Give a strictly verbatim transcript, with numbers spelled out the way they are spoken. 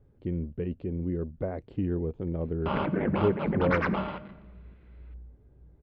fucking bacon. We are back here with another book club.